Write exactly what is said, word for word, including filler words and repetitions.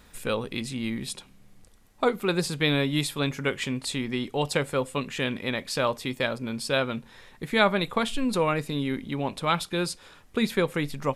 fill is used. Hopefully this has been a useful introduction to the autofill function in Excel two thousand seven. If you have any questions or anything you, you want to ask us, please feel free to drop